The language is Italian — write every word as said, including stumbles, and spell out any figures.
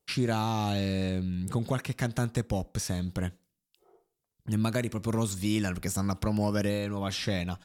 uscirà eh, con qualche cantante pop sempre, e magari proprio Rose Villain, perché stanno a promuovere nuova scena.